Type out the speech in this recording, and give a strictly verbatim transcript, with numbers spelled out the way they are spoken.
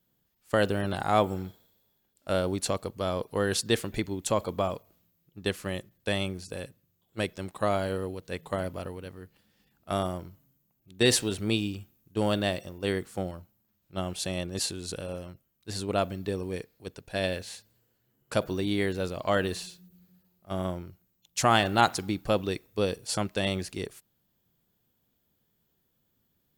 further in the album, uh, we talk about, or it's different people who talk about different things that make them cry or what they cry about or whatever. Um, this was me doing that in lyric form. You know what I'm saying? This is uh, this is what I've been dealing with with the past couple of years as an artist. Um, trying not to be public, but some things get